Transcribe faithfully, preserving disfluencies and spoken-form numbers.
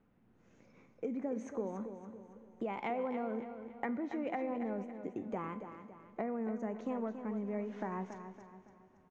It's because of school. Yeah, everyone knows. I'm pretty sure everyone knows that. Everyone knows I can't work on it very fast.